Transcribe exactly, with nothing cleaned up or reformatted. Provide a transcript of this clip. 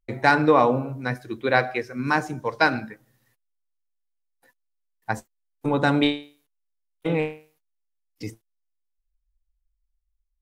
afectando a una estructura que es más importante. Así como también